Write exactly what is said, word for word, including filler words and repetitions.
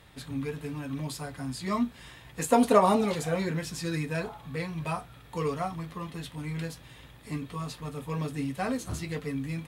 se convierte en una hermosa canción. Estamos trabajando en lo que será mi primer sencillo digital, Ven Va Colorá, muy pronto disponibles en todas las plataformas digitales, así que pendiente